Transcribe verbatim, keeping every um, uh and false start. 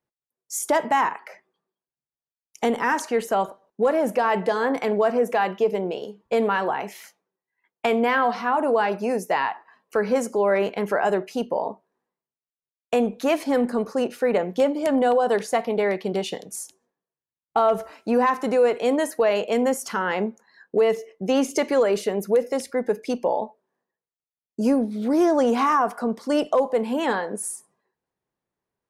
step back and ask yourself, what has God done and what has God given me in my life? And now how do I use that for his glory and for other people? And give him complete freedom. Give him no other secondary conditions of you have to do it in this way, in this time, with these stipulations, with this group of people. You really have complete open hands